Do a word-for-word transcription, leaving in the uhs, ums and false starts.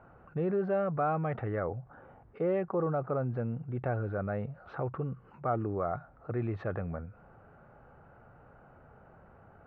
नैरोजा बा मायथाइयाव ए करुणाकरनजों दिथा होजानाय सावथुन बालुआ रिलिज जादोंमोन।